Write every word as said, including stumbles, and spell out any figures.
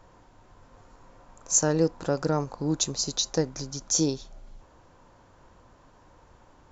салют программка учимся читать для детей